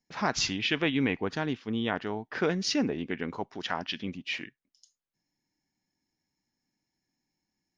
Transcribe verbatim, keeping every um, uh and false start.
帕奇是位于美国加利福尼亚州克恩县的一个人口普查指定地区。